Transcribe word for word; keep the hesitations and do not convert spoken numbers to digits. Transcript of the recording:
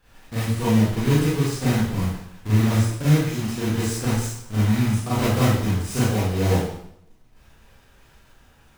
And from a political standpoint, we must urgently discuss the means of averting civil war.